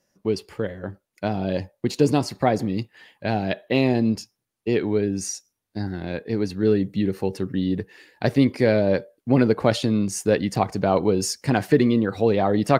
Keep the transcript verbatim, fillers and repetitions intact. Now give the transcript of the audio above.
was prayer, uh, which does not surprise me. Uh, and it was uh, it was really beautiful to read. I think uh, one of the questions that you talked about was kind of fitting in your holy hour. You talked